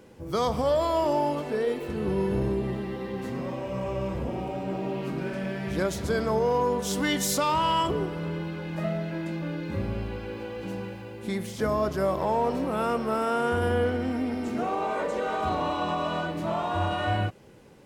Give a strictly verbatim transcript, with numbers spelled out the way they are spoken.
The whole day through, the whole day. Just an old sweet song keeps Georgia on my mind.